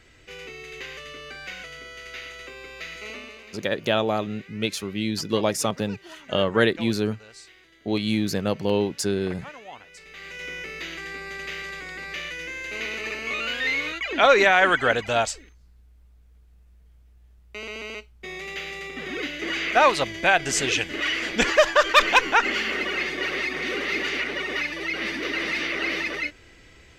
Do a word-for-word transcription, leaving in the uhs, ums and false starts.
It got, got a lot of mixed reviews. It looked like something a Reddit user will use and upload to. Oh yeah, I regretted that. That was a bad decision.